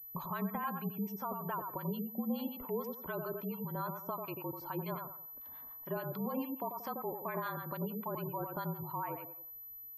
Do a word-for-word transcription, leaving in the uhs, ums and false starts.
घण्टा बितिसक्दा पनि कुनै ठोस प्रगति हुन सकेको छैन र दुवै पक्षको अडान पनि परिवर्तन भए।